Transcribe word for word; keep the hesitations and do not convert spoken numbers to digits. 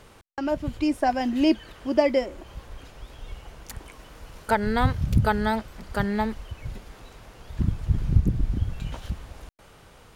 Number fifty-seven. Lip. உதடு. கன்னம் கன்னம் கன்னம்.